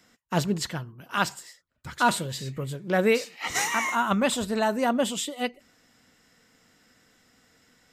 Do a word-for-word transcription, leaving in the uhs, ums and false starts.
Ας μην τις κάνουμε. Ας τις. Άσο ρε σι ντι Projekt. Δηλαδή, α, αμέσως, δηλαδή, αμέσως... Ε...